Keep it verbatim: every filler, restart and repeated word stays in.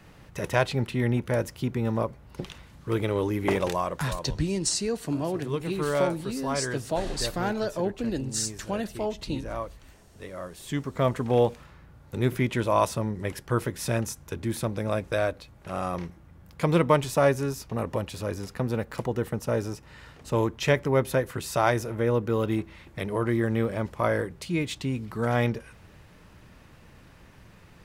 attaching them to your knee pads, keeping them up, really going to alleviate a lot of problems. After being sealed for more than eighty-four uh, years, sliders, the vault was finally opened in twenty fourteen. Uh, out. They are super comfortable. The new feature is awesome. Makes perfect sense to do something like that. Um, comes in a bunch of sizes. Well, not a bunch of sizes. Comes in a couple different sizes. So check the website for size availability and order your new Empire T H T grind